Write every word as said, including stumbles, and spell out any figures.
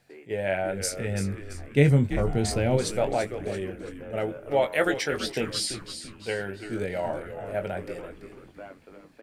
Yeah, and, and gave them purpose. They always felt like they, when I, well, every church thinks they're who they are. They have an identity.